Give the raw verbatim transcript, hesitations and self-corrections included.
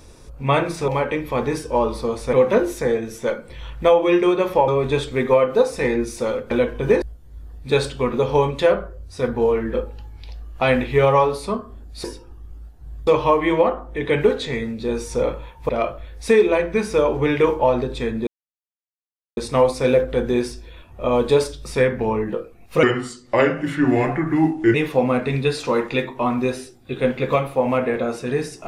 months formatting for this also. So total sales. Now we'll do the form. So just we got the sales. Select this. Just go to the home tab. Say bold. And here also. So how you want, you can do changes. Uh, for the, say like this, uh, we'll do all the changes. Now select this. Uh, just say bold. Friends, and if you want to do any formatting, just right click on this. You can click on format data series.